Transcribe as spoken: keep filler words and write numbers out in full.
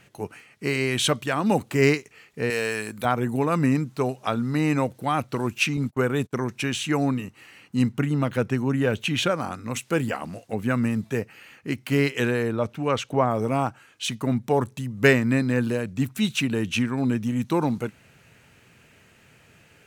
E sappiamo che eh, da regolamento almeno quattro o cinque retrocessioni in prima categoria ci saranno. Speriamo ovviamente che eh, la tua squadra si comporti bene nel difficile girone di ritorno per